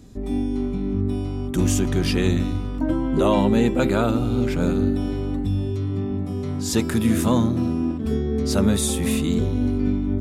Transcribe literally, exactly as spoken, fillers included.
Tout ce que j'ai dans mes bagages, c'est que du vent, ça me suffit.